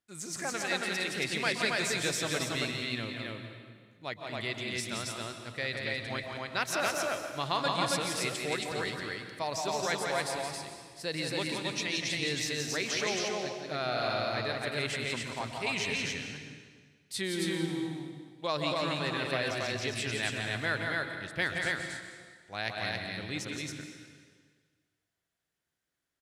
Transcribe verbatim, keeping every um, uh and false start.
This is kind of an interesting case. You might think this is just somebody being, you know, you know like engaging in stunt, okay, to make a point. Not so. Muhammad Yusuf, age forty-three, filed a civil rights lawsuit. Said he's looking to change his racial uh, identification from Caucasian to, well, he currently identifies as Egyptian and African American. His parents, parents, black and Middle Eastern.